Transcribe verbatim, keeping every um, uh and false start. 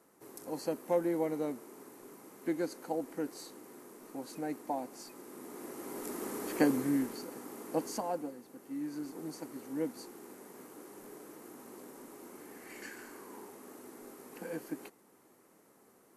Also probably one of the biggest culprits for snake bites. This guy moves, not sideways, but he uses almost like his ribs. Perfect.